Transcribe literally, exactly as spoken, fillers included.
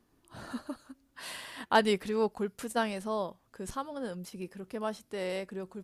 아니, 그리고 골프장에서 그 사 먹는 음식이 그렇게 맛있대. 그리고